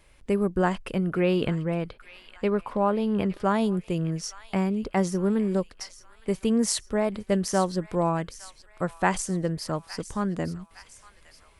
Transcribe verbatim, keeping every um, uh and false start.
They were black and grey and red. They were crawling and flying things, and as the women looked, the things spread themselves abroad, or fastened themselves upon them.